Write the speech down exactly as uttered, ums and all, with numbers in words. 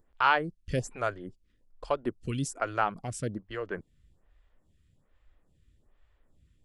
I personally caught the police alarm outside the building.